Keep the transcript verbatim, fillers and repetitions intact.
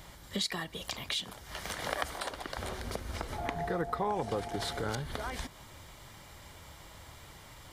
There's got to be a connection. I got a call about this guy.